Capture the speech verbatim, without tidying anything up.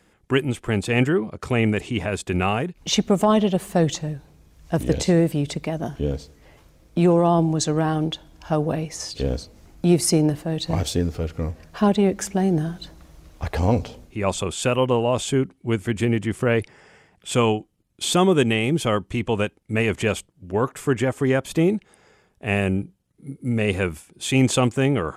Britain's Prince Andrew, a claim that he has denied. She provided a photo of the yes. two of you together. Yes. Your arm was around her waist. Yes. You've seen the photo? I've seen the photograph. How do you explain that? I can't. He also settled a lawsuit with Virginia Giuffre. So some of the names are people that may have just worked for Jeffrey Epstein and may have seen something or